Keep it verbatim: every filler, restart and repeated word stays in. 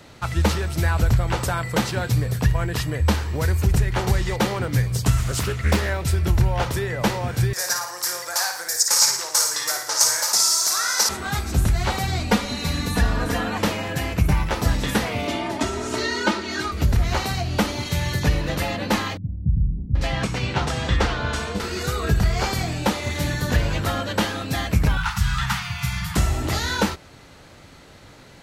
Your jibs now, there come a time for judgment, punishment. What if we take away your ornaments and strip you down to the raw deal? Raw deal. Then I'll reveal the evidence, cause you don't really represent. What you saying? Someone's gonna hear exactly what you said. Soon you'll be paying. Living in a night, they'll see nowhere to run. You were laying, waiting for the doom that's coming. No.